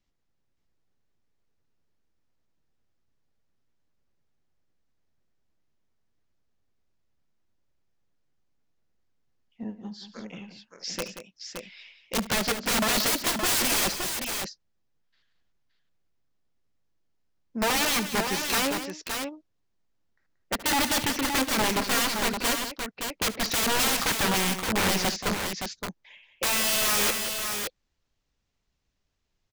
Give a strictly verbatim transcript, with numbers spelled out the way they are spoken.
Dios mío. Sí, sí. Entonces, famosas varias. No, entonces, ¿qué? Es muy difícil entenderlo, ¿sabes por qué? ¿Por qué? Porque son lógicos también, como dices tú, dices tú. Eh,